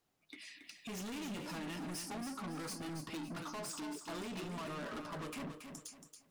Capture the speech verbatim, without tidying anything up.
His leading opponent was former Congressman Pete McCloskey, a leading moderate Republican.